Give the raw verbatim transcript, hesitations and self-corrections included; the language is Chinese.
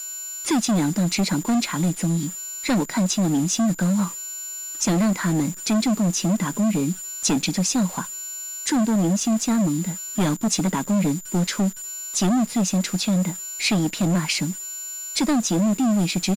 最近两档职场观察类综艺让我看清了明星的高傲，想让他们真正共情打工人，简直就笑话。众多明星加盟的了不起的打工人播出，节目最先出圈的是一片骂声。这档节目定位是职